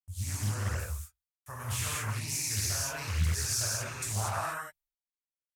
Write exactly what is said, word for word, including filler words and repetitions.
You live from ensuring peace, society, and society to honor